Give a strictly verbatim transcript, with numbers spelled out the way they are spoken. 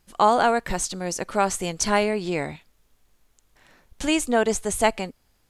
of all our customers across the entire year. Please notice the second